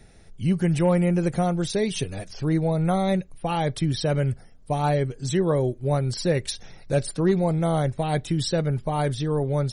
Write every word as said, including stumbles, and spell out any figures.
You can join into the conversation at three one nine, five two seven, five zero one six. That's three one nine, five two seven, five zero one six.